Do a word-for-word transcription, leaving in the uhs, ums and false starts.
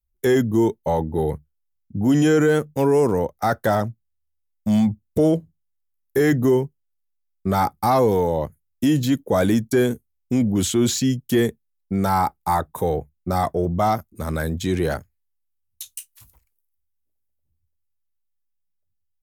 ego ọgụ gụnyere nrụrụ aka, mpụ ego na aghụghọ iji kwalite nguzosi ike na akụ na ụba na Naịjirịa.